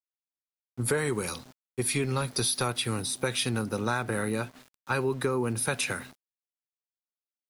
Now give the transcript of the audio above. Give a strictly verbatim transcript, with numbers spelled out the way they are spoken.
Very well. If you'd like to start your inspection of the lab area, I will go and fetch her.